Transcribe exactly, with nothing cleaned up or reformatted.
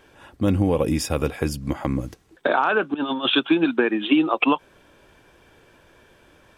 من هو رئيس هذا الحزب محمد؟ عدد من الناشطين البارزين أطلقوا